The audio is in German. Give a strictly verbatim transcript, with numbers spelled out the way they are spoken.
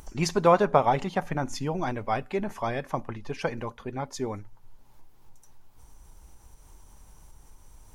Dies bedeutet bei reichlicher Finanzierung eine weitgehende Freiheit von politischer Indoktrination.